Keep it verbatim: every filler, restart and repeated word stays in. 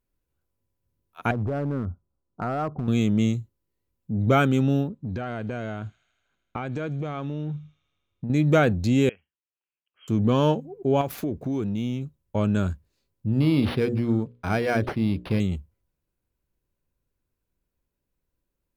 Ajá náà, arákùnrin mi, gbá mi mú dáradára. Ajá gbá a mú nígbà díẹ̀, ṣùgbọ́n ó wá fò kúrò ní ọ̀nà ní ìṣẹ́jú àáyá ti ìkẹyìn.